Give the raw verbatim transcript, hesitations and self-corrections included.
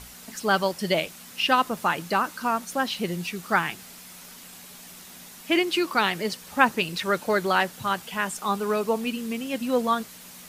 Next level today. Shopify.com slash Hidden True Crime. Hidden True Crime is prepping to record live podcasts on the road while meeting many of you along